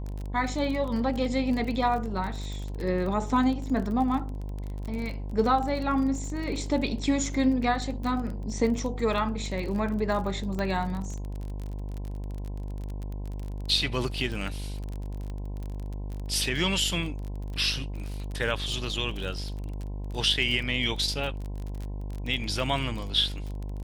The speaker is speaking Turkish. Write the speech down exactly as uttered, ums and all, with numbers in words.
Her şey yolunda. Gece yine bir geldiler. Ee, hastaneye gitmedim ama hani gıda zehirlenmesi işte bir iki üç gün gerçekten seni çok yoran bir şey. Umarım bir daha başımıza gelmez. Çiğ balık yedi mi? Seviyor musun? Şu telaffuzu da zor biraz. O şey yemeği yoksa ne bileyim zamanla mı alıştın?